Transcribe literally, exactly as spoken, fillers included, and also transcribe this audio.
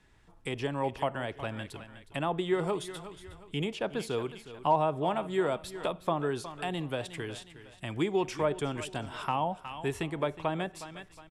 a general partner at Clementum, and I'll be your host. In each episode, I'll have one of Europe's top founders and investors, and we will try to understand how they think about climate,